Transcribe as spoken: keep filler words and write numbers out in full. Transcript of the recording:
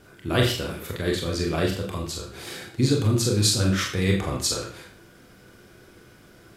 leichter, vergleichsweise leichter Panzer. Dieser Panzer ist ein Spähpanzer.